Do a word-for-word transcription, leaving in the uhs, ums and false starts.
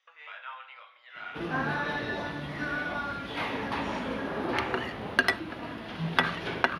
But now only got me lah.